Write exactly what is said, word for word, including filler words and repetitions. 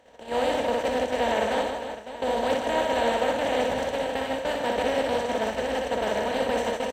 y hoy recoge nuestra galardón como muestra de la labor que realizamos en materia de conservación de nuestro patrimonio paisajístico.